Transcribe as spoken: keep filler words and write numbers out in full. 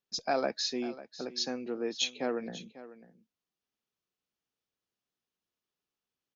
Alexey Alexandrovich Karenin.